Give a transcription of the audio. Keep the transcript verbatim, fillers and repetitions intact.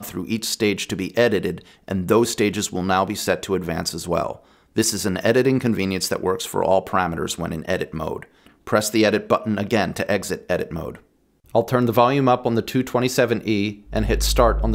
through each stage to be edited, and those stages will now be set to advance as well. This is an editing convenience that works for all parameters when in edit mode. Press the edit button again to exit edit mode. I'll turn the volume up on the two twenty-seven E and hit start on the